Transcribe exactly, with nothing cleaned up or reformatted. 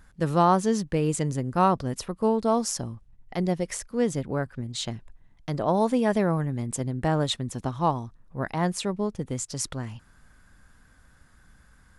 The vases, basins, and goblets were gold also, and of exquisite workmanship, and all the other ornaments and embellishments of the hall were answerable to this display.